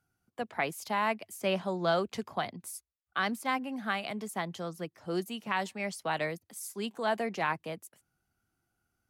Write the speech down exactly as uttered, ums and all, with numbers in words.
the price tag, say hello to Quince. I'm snagging high-end essentials like cozy cashmere sweaters, sleek leather jackets,